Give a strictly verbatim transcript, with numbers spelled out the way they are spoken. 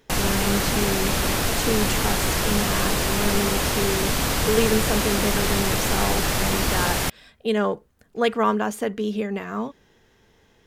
learning to, to trust in that, and learning to believe in something bigger than yourself, and that, you know, like Ram Dass said, be here now.